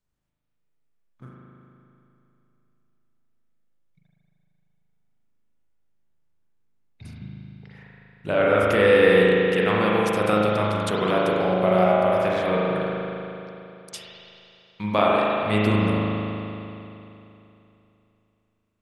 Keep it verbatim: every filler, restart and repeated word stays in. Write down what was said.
La verdad que, que no me gusta tanto, tanto el chocolate como para, para hacer esa locura. Vale, mi turno.